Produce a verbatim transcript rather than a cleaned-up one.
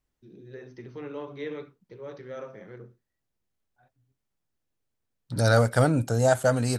التليفون اللي هو في جيبك دلوقتي بيعرف يعمله. ده لو كمان انت يعرف يعمل ايه